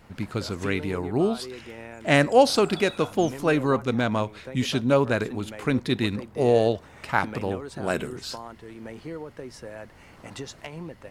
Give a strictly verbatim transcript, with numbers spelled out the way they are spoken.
because of radio rules. And also, to get the full flavor of the memo, you should know that it was printed in all capital letters. You may hear what they said and just aim at them.